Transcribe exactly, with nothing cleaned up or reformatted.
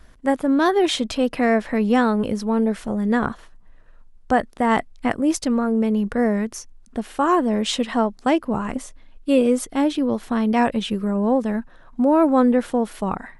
That the mother should take care of her young is wonderful enough, but that, at least among many birds, the father should help likewise is, as you will find out as you grow older, more wonderful far.